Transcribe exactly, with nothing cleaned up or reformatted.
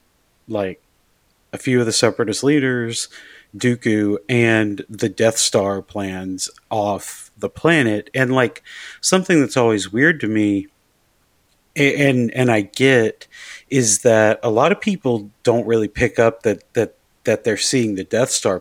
like a few of the Separatist leaders, Dooku, and the Death Star plans off the planet. And like something that's always weird to me, and and I get, is that a lot of people don't really pick up that that that they're seeing the Death Star